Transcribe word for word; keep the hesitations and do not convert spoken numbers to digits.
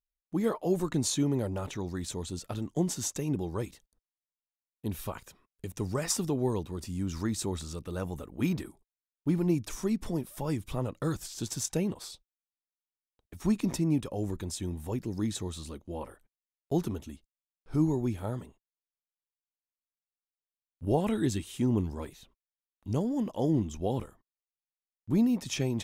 We are over-consuming our natural resources at an unsustainable rate. In fact, if the rest of the world were to use resources at the level that we do, we would need three point five planet Earths to sustain us. If we continue to overconsume vital resources like water, ultimately, who are we harming? Water is a human right. No one owns water. We need to change